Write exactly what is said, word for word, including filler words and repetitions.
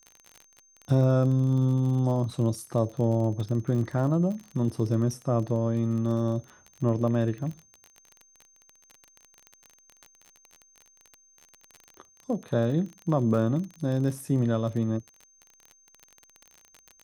Ehm, no, sono stato per esempio in Canada, non so se è mai stato in eh, Nord America. Ok, va bene, ed è simile alla fine.